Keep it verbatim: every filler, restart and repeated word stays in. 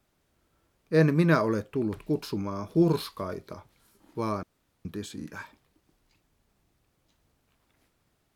En minä ole tullut kutsumaan hurskaita, vaan syntisiä.